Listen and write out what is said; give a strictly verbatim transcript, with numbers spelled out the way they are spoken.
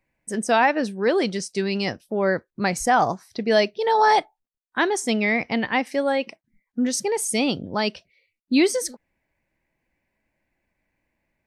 And so I was really just doing it for myself to be like, you know what? I'm a singer and I feel like I'm just going to sing. Like, use this